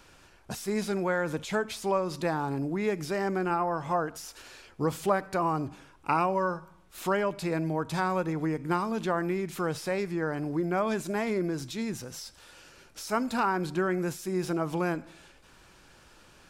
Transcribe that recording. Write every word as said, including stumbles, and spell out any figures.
A season where the church slows down and we examine our hearts, reflect on our frailty and mortality. We acknowledge our need for a Savior, and we know his name is Jesus. Sometimes during this season of Lent,